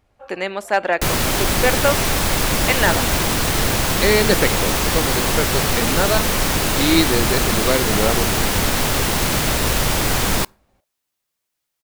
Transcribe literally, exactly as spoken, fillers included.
tenemos a Draco, expertos en nada. En efecto, somos expertos en nada y desde ese lugar donde damos